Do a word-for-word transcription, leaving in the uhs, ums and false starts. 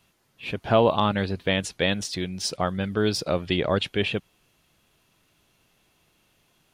Chappell Honors Advanced Band students are members of the Archbishop